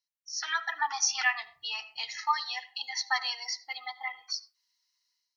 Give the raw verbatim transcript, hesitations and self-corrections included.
Solo permanecieron en pie el foyer y las paredes perimetrales.